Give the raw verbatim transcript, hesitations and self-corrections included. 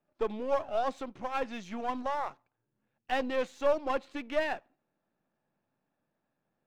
the more awesome prizes you unlock. And there's so much to get.